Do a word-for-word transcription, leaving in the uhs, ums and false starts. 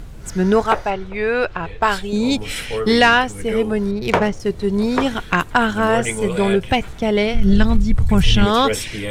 n'aura pas lieu à Paris. La cérémonie va se tenir à Arras, dans le Pas-de-Calais, lundi prochain.